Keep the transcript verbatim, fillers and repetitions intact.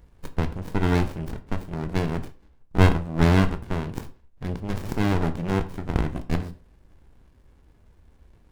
for consideration of personal advantage, or of rare occurrence, and is necessarily denote to the